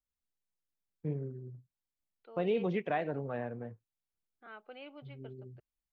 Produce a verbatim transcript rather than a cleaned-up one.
हम्म। तो पनीर ये भुर्जी ट्राई करूंगा यार मैं। हाँ, पनीर भुर्जी कर हम्म, सकते